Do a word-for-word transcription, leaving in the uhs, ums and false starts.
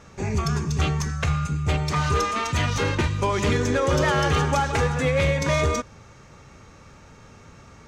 For you know not what the day may